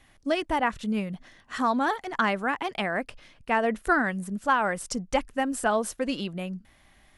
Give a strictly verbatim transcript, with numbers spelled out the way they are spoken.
Late that afternoon, Helma and Ivra and Eric gathered ferns and flowers to deck themselves for the evening.